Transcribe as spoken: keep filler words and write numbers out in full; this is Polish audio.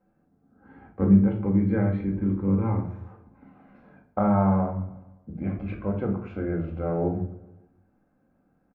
Pamiętasz, powiedziałaś je tylko raz, a jakiś pociąg przejeżdżał.